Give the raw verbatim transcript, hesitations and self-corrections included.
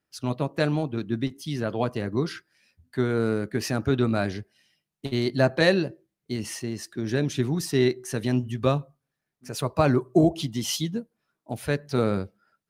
Parce qu'on entend tellement de, de bêtises à droite et à gauche que, que c'est un peu dommage. Et l'appel, et c'est ce que j'aime chez vous, c'est que ça vienne du bas, que ça ne soit pas le haut qui décide. En fait, euh,